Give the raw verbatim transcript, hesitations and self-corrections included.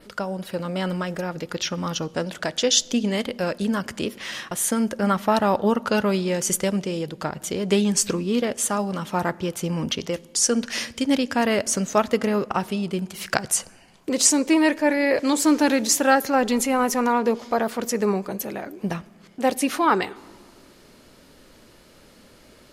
ca un fenomen mai grav decât șomajul, pentru că acești tineri inactivi sunt în afara oricărui sistem de educație, de instruire sau în afara pieței muncii. Deci sunt tinerii care sunt foarte greu a fi identificați. Deci sunt tineri care nu sunt înregistrați la Agenția Națională de Ocupare a Forței de Muncă, înțeleg. Da. Dar ți-i foame.